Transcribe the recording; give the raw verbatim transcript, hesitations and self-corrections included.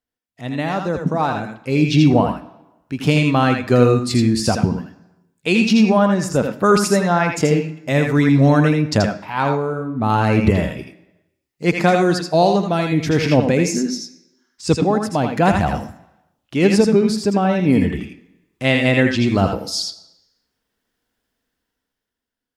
And now their product, A G one, became my go-to supplement. A G one is the first thing I take every morning to power my day. It covers all of my nutritional bases, supports my gut health, gives a boost to my immunity and energy levels.